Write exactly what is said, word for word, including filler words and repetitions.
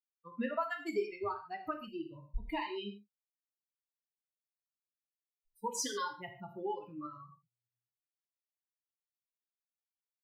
Me lo vado a vedere, guarda, e poi ti dico, ok? Forse una piattaforma.